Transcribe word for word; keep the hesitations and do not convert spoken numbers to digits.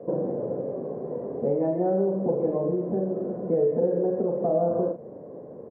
Engañados porque nos dicen que de tres metros para abajo